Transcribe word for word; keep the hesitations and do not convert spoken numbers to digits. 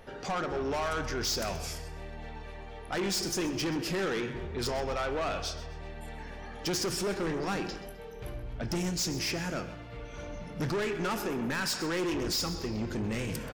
part of a larger self. I used to think Jim Carrey is all that I was. Just a flickering light, a dancing shadow, the great nothing masquerading as something you can name.